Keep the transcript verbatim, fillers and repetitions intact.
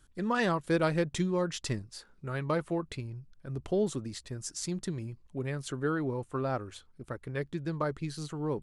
In my outfit I had two large tents, nine by fourteen, and the poles of these tents, it seemed to me, would answer very well for ladders if I connected them by pieces of rope.